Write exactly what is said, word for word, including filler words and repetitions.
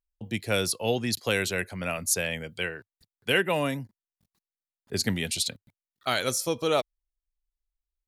because all these players are coming out and saying that they're they're going. It's going to be interesting. All right, let's flip it up.